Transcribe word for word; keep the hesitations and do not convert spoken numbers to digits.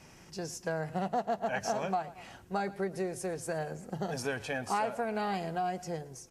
Just our Excellent. my, my producer says. Is there a chance? Eye uh, for an eye in iTunes.